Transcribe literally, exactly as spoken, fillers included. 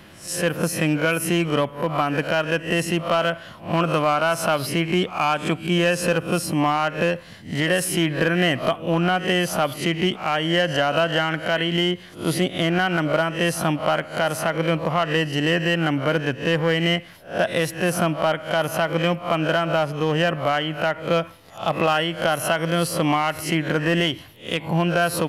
सिर्फ single C, group बंद कर दिते सी, पर हुण दोबारा सबसिडी आ चुकी है। सिर्फ स्मार्ट जिहड़े सीडर ने तो उन्हां ते सबसिडी आई है। ज़्यादा जानकारी लई तुसीं इन्हां नंबरां ते संपर्क कर सकदे हो। तुहाडे जिले दे नंबर दिते होए ने तो इस ते संपर्क कर सकदे हो। पंद्रह दस दो हज़ार बाई तक अपलाई कर सकदे हो स्मार्ट सीडर दे लई। एक हुंदा